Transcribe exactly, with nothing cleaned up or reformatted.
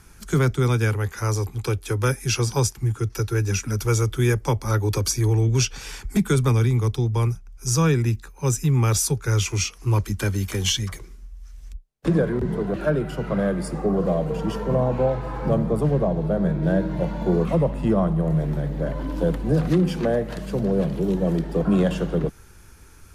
Követően a gyermekházat mutatja be, és az azt működtető egyesület vezetője Pap Ágota pszichológus, miközben a ringatóban zajlik az immár szokásos napi tevékenység. Kiderült, hogy elég sokan elviszik óvodába és iskolába, de amikor az óvodába bemennek, akkor adathiánnyal mennek be. Tehát nincs meg egy csomó olyan dolog, amit mi esetleg